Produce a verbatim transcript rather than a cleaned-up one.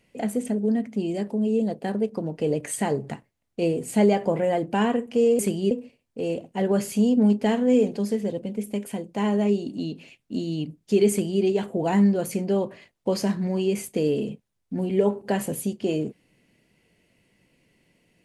haces alguna actividad con ella en la tarde, como que la exalta. Eh, sale a correr al parque, seguir eh, algo así muy tarde, entonces de repente está exaltada y, y, y quiere seguir ella jugando, haciendo cosas muy, este, muy locas, así que